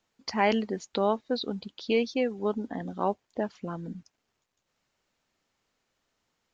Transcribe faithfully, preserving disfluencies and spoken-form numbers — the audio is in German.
Teile des Dorfes und die Kirche wurden ein Raub der Flammen.